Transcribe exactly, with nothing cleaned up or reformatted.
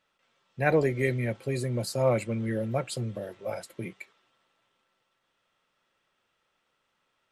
Natalie gave me a pleasing massage when we were in Luxembourg last week.